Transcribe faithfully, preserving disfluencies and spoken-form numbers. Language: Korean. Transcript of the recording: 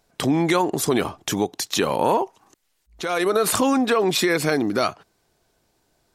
동경소녀 두 곡 듣죠. 자, 이번엔 서은정 씨의 사연입니다.